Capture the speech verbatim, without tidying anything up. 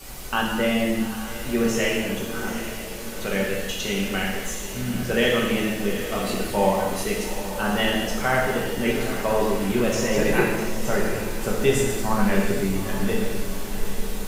and then U S A and Japan. So they're the change markets. Mm. So they're going to be in with obviously the four and the six. And then as part of the latest proposal, the U S A. So, sorry, so this is turning out to be a little